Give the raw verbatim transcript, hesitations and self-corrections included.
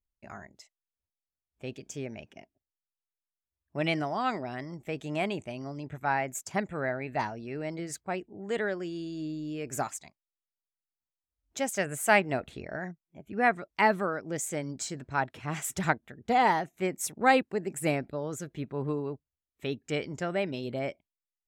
They aren't. Fake it till you make it. When in the long run, faking anything only provides temporary value and is quite literally exhausting. Just as a side note here, if you ever, ever listened to the podcast Doctor Death, it's ripe with examples of people who faked it until they made it,